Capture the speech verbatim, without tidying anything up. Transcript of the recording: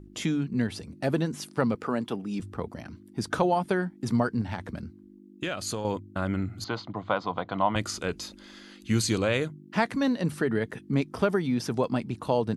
to Nursing, Evidence from a Parental Leave Program. His co-author is Martin Hackman. Yeah, so I'm an assistant professor of economics at U C L A. Hackman and Friedrich make clever use of what might be called an